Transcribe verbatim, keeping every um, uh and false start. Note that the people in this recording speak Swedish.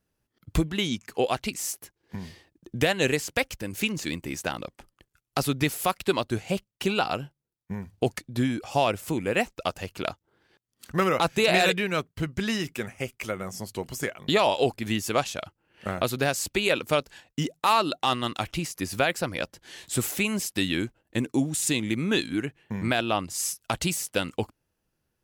publik och artist. Mm. Den respekten finns ju inte i stand-up. Alltså det faktum att du häcklar mm. och du har full rätt att häckla. Men vadå? Att det menar är... du nu att publiken häcklar den som står på scen? Ja, och vice versa. Mm. Alltså det här spel, för att i all annan artistisk verksamhet så finns det ju en osynlig mur mm. mellan artisten och